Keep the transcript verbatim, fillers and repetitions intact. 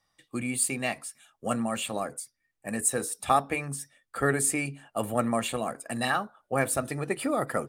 Who do you see next? One Martial Arts. And it says toppings courtesy of One Martial Arts. And now we'll have something with a Q R code.